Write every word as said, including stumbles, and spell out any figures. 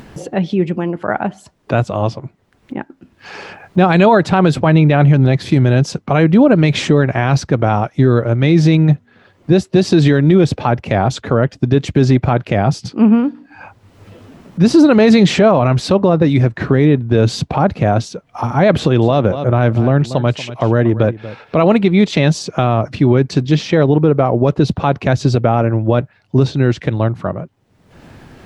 It's a huge win for us. That's awesome. Yeah. Now, I know our time is winding down here in the next few minutes, but I do want to make sure and ask about your amazing, this this is your newest podcast, correct? The Ditch Busy podcast. Mm-hmm. This is an amazing show, and I'm so glad that you have created this podcast. I absolutely love it, and I've learned so much already, but but I want to give you a chance, uh, if you would, to just share a little bit about what this podcast is about and what listeners can learn from it.